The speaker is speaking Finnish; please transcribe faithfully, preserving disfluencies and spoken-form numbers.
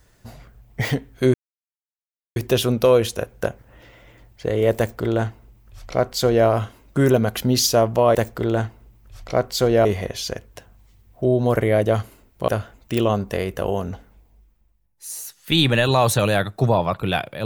yhtä sun toista, että se ei jätä kyllä katsojaa kylmäksi missään vaiheessa, kyllä katsojaa aiheessa, että huumoria ja tilanteita on. Viimeinen lause oli aika kuvaava kyllä